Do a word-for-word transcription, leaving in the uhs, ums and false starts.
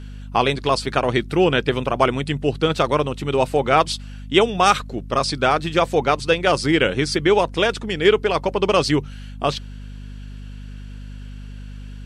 Além de classificar ao Retrô, né, teve um trabalho muito importante agora no time do Afogados e é um marco para a cidade de Afogados da Engazeira. Recebeu o Atlético Mineiro pela Copa do Brasil. Acho